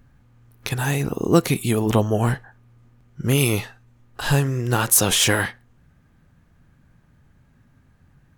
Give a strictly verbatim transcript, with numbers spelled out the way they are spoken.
Can I look at you a little more? Me, I'm not so sure.